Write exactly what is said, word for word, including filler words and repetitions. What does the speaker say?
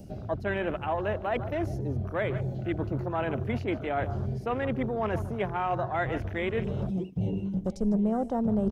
alternative outlet like this is great. People can come out and appreciate the art. So many people want to see how the art is created. But in the male-dominated